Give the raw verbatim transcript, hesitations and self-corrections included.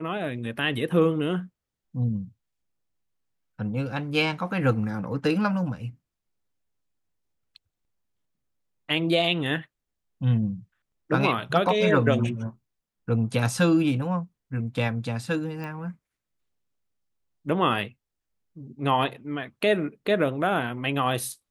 nói là người ta dễ thương nữa. Ừ. Hình như An Giang có cái rừng nào nổi tiếng lắm đúng không mày? An Giang hả? Ừ. Đúng Tao nghe rồi, nó có có cái cái rừng rừng. rừng trà sư gì đúng không? Rừng tràm trà sư hay sao á? Đúng rồi, ngồi mà cái cái rừng đó là mày ngồi